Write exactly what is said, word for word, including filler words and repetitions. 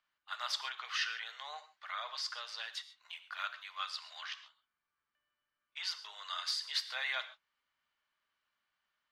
А насколько в ширину, право сказать, никак невозможно. Избы у нас не стоят